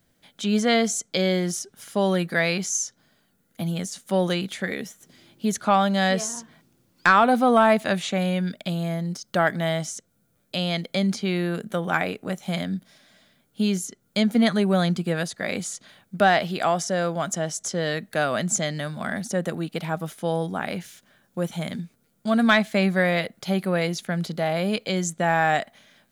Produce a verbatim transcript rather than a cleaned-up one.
Jesus is fully grace and he is fully truth. He's calling us yeah. out of a life of shame and darkness and into the light with him. He's infinitely willing to give us grace, but he also wants us to go and sin no more so that we could have a full life with him. One of my favorite takeaways from today is that